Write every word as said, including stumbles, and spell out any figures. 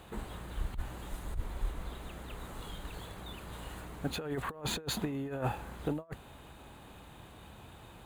That's how you process the uh, the knock.